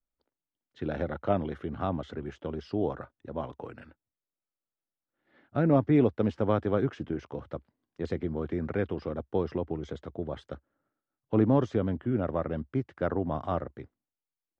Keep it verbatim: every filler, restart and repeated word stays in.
sillä herra Cunliffin hammasrivistö oli suora ja valkoinen. Ainoa piilottamista vaativa yksityiskohta, ja sekin voitiin retusoida pois lopullisesta kuvasta, oli morsiamen kyynärvarren pitkä ruma arpi.